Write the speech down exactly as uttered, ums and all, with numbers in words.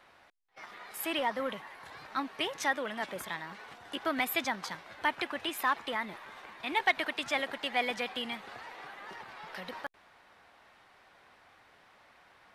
சரி அதோடு அவன் பேச்சாவது ஒழுங்கா பேசுறானா? இப்போ மெசேஜ் அமிச்சான், பட்டுக்குட்டி சாப்பிட்டியான்னு. என்ன பட்டுக்குட்டி செல்லக்குட்டி வெள்ளை ஜட்டின்னு? கடுப்பா.